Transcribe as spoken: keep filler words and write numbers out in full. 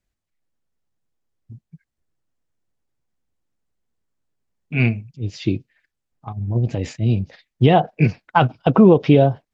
Mm, it's cheap. Um, what was I saying? Yeah, I, I grew up here.